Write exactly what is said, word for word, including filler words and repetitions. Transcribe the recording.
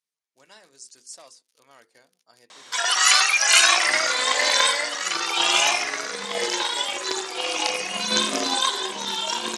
When I visited South America, I had been